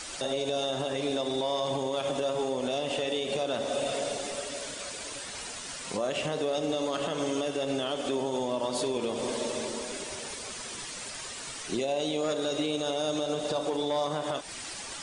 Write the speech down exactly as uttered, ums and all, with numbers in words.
لا إله إلا الله وحده لا شريك له وأشهد أن محمدًا عبده ورسوله يا أيها الذين آمنوا اتقوا الله حق